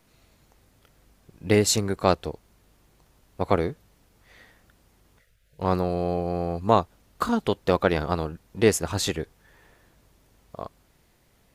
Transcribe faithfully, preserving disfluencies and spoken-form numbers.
レーシングカート。わかる？あのー、まあ、カートってわかるやん。あの、レースで走る。あ、